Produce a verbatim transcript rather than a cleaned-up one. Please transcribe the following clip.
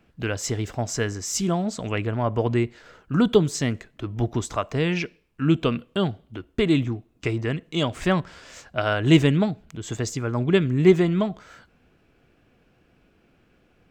de la série française Silence. On va également aborder le tome cinq de Boko Stratège, le tome un de Peleliu Gaiden, et enfin euh, l'événement de ce festival d'Angoulême, l'événement